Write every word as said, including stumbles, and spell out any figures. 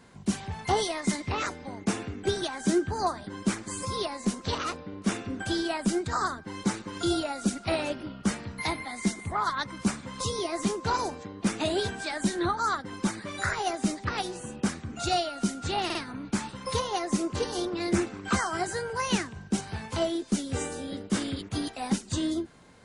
A as in apple, B as in boy, C as in cat, D as in dog, E as in egg, F as in frog, G as in goat, H as in hog, I as in ice, J as in jam, K as in king, and L as in lamb. A, B, C, D, E, F, G,